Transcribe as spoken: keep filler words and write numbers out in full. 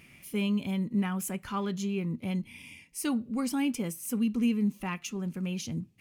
thing, and now psychology. And, and so we're scientists, so we believe in factual information.